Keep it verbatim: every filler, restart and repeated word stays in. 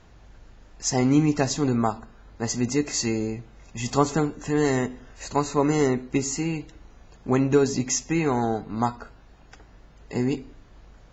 c'est une imitation de Mac. Ben, ça veut dire que c'est... J'ai transformé, un, transformé un P C Windows X P en Mac. Et oui.